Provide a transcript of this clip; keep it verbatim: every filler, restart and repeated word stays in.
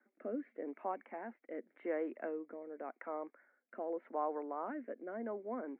post and podcast at jogarner dot com. Call us while we're live at nine oh one,